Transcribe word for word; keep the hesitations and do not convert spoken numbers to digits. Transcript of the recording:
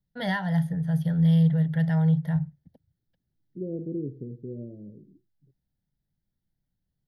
Me daba la sensación de héroe el protagonista. No, por eso, o sea,